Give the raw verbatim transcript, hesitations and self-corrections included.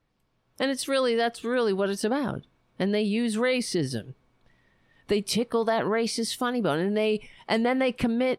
And it's really, that's really what it's about. And they use racism. They tickle that racist funny bone, and they, and then they commit